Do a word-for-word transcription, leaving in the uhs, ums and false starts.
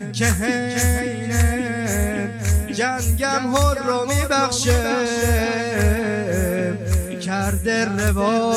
جنگم هر رو میبخشه کرده روا